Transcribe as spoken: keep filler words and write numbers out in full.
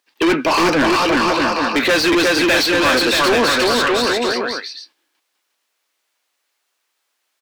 It would bother me because it was the best part of the story.